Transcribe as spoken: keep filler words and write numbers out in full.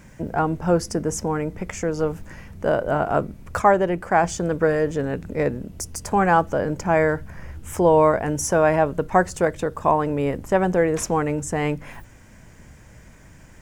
um, posted this morning pictures of the uh, a car that had crashed in the bridge, and it had torn out the entire floor. And so I have the parks director calling me at seven thirty this morning saying,